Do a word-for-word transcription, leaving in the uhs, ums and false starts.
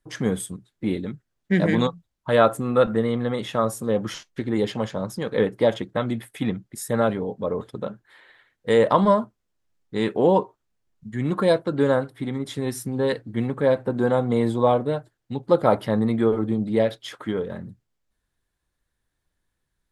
uçmuyorsun diyelim. Hı Ya hı. bunu hayatında deneyimleme şansın veya bu şekilde yaşama şansın yok. Evet, gerçekten bir film, bir senaryo var ortada. Ee, ama e, o günlük hayatta dönen, filmin içerisinde günlük hayatta dönen mevzularda mutlaka kendini gördüğün bir yer çıkıyor yani.